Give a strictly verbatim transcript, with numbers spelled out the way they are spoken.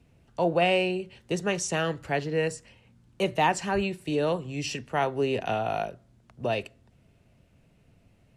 away. This might sound prejudiced. If that's how you feel, you should probably, uh, like,